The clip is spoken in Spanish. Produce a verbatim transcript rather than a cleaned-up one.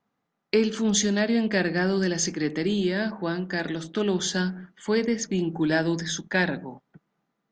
El funcionario encargado de la secretaría, Juan Carlos Tolosa, fue desvinculado de su cargo.